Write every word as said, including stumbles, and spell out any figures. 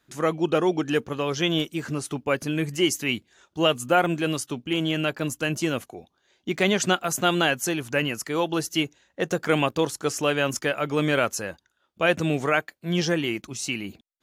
врагу дорогу для продолжения их наступательных действий, плацдарм для наступления на Константиновку. И, конечно, основная цель в Донецкой области – это Краматорско-славянская агломерация. Поэтому враг не жалеет усилий.